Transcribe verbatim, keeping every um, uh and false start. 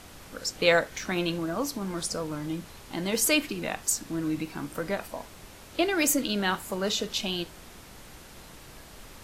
They're training wheels when we're still learning, and they're safety nets when we become forgetful. In a recent email, Felicia Chain